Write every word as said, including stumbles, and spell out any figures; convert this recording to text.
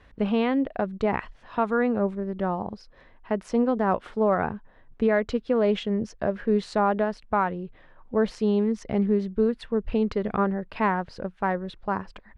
The hand of death, hovering over the dolls, had singled out Flora, the articulations of whose sawdust body were seams and whose boots were painted on her calves of fibrous plaster.